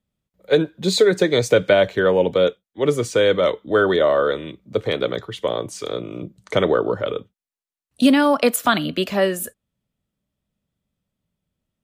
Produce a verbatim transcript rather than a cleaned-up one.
And just sort of taking a step back here a little bit, what does this say about where we are in the pandemic response and kind of where we're headed? You know, it's funny because